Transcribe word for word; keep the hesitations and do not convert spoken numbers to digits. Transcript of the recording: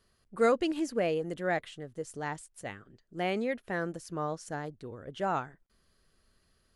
Groping his way in the direction of this last sound, Lanyard found the small side door ajar.